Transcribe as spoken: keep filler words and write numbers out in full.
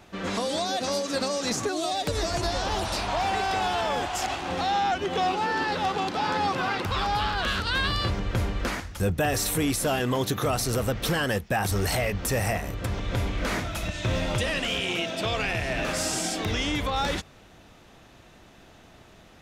Hold, hold it, hold. He's still on the fight out. Oh, he goes oh, the best freestyle motocrossers of the planet battle head to head. Danny Torres, Levi.